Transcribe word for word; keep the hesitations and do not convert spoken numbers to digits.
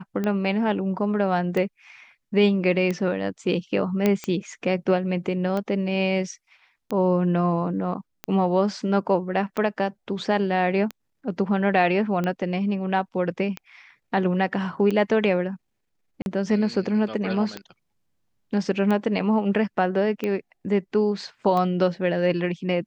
por lo menos algún comprobante de ingreso, ¿verdad? Si es que vos me decís que actualmente no tenés o no, no, como vos no cobras por acá tu salario o tus honorarios, vos no tenés ningún aporte a alguna caja jubilatoria, ¿verdad? Entonces nosotros Mm, no no por el tenemos, momento. nosotros no tenemos un respaldo de que de tus fondos, ¿verdad? Del origen